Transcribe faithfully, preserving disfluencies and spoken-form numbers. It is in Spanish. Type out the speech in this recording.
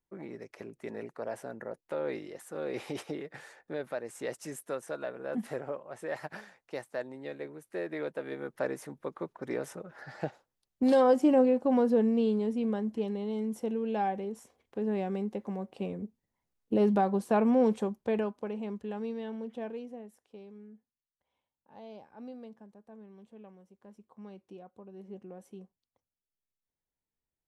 y de que él tiene el corazón roto y eso, y me parecía chistoso, la verdad, pero, o sea, que hasta al niño le guste, digo, también me parece un poco curioso. No, sino que como son niños y mantienen en celulares, pues obviamente como que les va a gustar mucho, pero por ejemplo a mí me da mucha risa, es que mm, eh, a mí me encanta también mucho la música así como de tía, por decirlo así.